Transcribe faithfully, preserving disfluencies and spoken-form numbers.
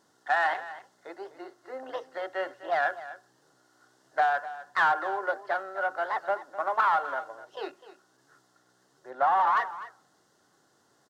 And it is distinctly stated here that Alula Chandra Kalasat Manomalakam. The Lord